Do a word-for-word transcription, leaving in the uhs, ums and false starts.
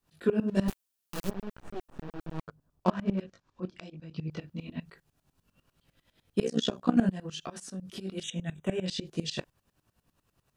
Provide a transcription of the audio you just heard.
Különben ahelyett, hogy egybegyűjtetnének. Jézus a kananeus asszony kérésének teljesítése